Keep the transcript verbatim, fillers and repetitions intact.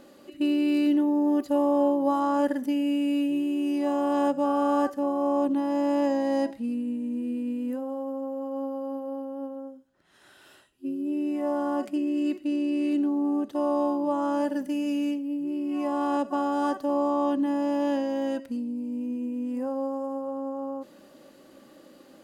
Pinuto guardia batone pio, iagi pinuto guardia batone pio.